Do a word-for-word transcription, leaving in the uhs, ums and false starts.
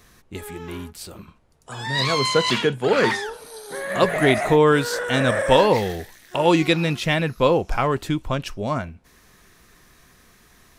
if you need some. Oh man, that was such a good voice. Upgrade cores and a bow. Oh, you get an enchanted bow. Power two, punch one.